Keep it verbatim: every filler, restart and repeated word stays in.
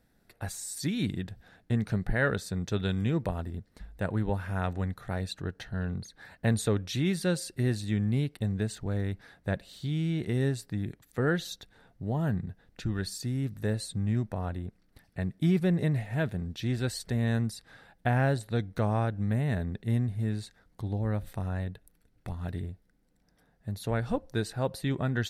a seed in comparison to the new body that we will have when Christ returns. And so Jesus is unique in this way that he is the first one to receive this new body. And even in heaven, Jesus stands as the God-man in his glorified body. And so I hope this helps you understand